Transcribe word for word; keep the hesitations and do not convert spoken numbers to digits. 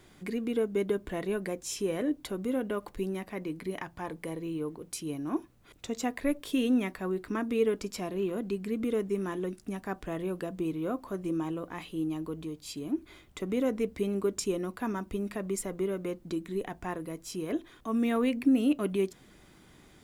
Digri biro bedo prariyo gachiel to biro dok piny nyaka digri apar gariyo gotieno. To chakre kiny nyaka wik mabiro tich ariyo, digri biro dhi malo nyaka prariyo gabiriyo kodhi malo ahinya godiechieng'. To biro dhi piny gotieno kama piny kabisa biro bet digri apar gachiel. Omiyo wigni odiechieng'